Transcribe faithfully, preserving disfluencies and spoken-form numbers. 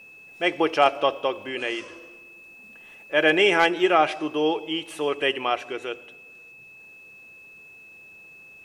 Megbocsáttattak bűneid. Erre néhány írástudó így szólt egymás között.